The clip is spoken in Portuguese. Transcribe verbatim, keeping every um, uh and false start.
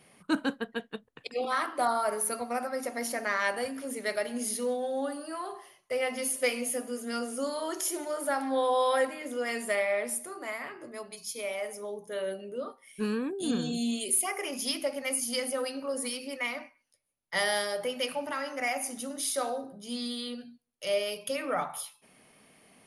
Eu adoro, sou completamente apaixonada. Inclusive, agora em junho tem a dispensa dos meus últimos amores do exército, né? Do meu B T S voltando. Hum, E você acredita que nesses dias eu, inclusive, né, ah, tentei comprar o ingresso de um show de é, K-Rock.